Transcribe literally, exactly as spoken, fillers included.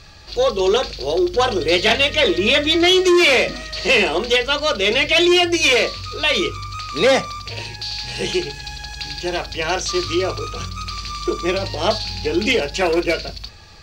को दौलत वो ऊपर ले जाने के लिए भी नहीं दिए, हम जैसा को देने के लिए दिए। लाइए ले। जरा प्यार से दिया होता तो मेरा बाप जल्दी अच्छा हो जाता।